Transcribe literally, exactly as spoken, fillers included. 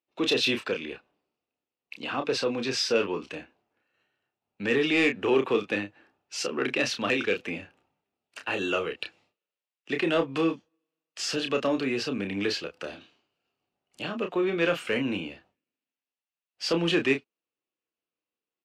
कुछ अचीव कर लिया। यहाँ पे सब मुझे सर बोलते हैं, मेरे लिए डोर खोलते हैं, सब लड़कियां स्माइल करती हैं। I love it. लेकिन अब सच बताऊं तो ये सब मीनिंगलेस लगता है। यहाँ पर कोई भी मेरा फ्रेंड नहीं है। सब मुझे देख